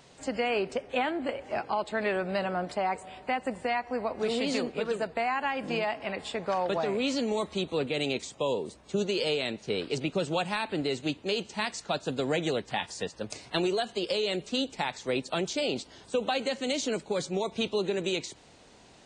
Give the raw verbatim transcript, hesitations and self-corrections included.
today to end the alternative minimum tax, that's exactly what we should do. It was a bad idea, and it should go away. But the reason more people are getting exposed to the A M T is because what happened is we made tax cuts of the regular tax system, and we left the A M T tax rates unchanged. So by definition, of course, more people are going to be exposed.